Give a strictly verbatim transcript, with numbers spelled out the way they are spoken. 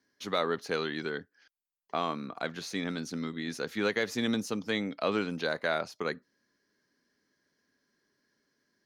about Rip Taylor either. Um, I've just seen him in some movies. I feel like I've seen him in something other than Jackass, but I